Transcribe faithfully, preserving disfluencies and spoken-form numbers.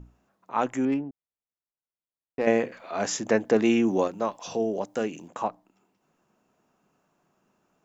arguing that accidentally will not hold water in court.